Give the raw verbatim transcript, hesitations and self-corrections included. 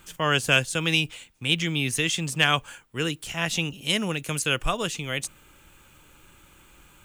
as far as uh, so many major musicians now really cashing in when it comes to their publishing rights.